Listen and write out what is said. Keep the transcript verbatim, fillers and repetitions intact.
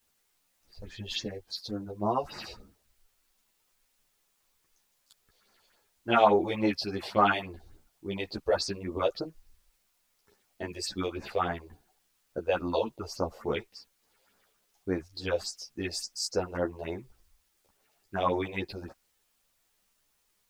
section shapes, turn them off. Now we need to define, we need to press a new button, and this will define a dead load, the soft weight, with just this standard name. Now we need to